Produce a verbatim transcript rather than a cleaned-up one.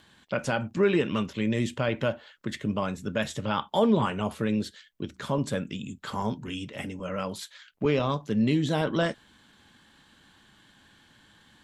That's our brilliant monthly newspaper, which combines the best of our online offerings with content that you can't read anywhere else. We are the news outlet